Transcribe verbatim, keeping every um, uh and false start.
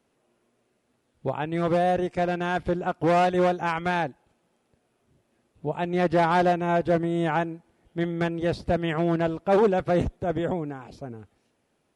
وأن يبارك لنا في الأقوال والأعمال، وأن يجعلنا جميعا ممن يستمعون القول فيتبعون أحسنه.